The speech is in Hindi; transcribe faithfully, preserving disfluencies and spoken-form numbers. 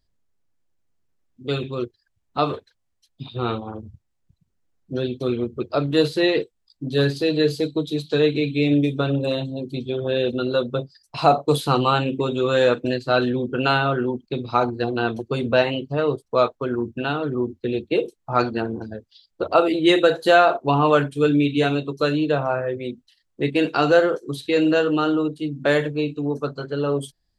बिल्कुल। अब हाँ, बिल्कुल बिल्कुल। अब जैसे जैसे जैसे कुछ इस तरह के गेम भी बन गए हैं कि जो है मतलब आपको सामान को जो है अपने साथ लूटना है और लूट के भाग जाना है। वो कोई बैंक है, उसको आपको लूटना है और लूट के लेके भाग जाना है। तो अब ये बच्चा वहां वर्चुअल मीडिया में तो कर ही रहा है भी, लेकिन अगर उसके अंदर मान लो चीज बैठ गई तो वो पता चला